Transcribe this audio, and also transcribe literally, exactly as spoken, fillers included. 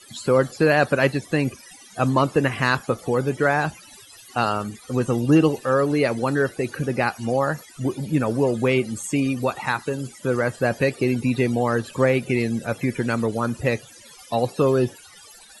swords to that, but I just think a month and a half before the draft um, it was a little early. I wonder if they could have got more. W- you know, we'll wait and see what happens to the rest of that pick. Getting D J Moore is great. Getting a future number one pick also is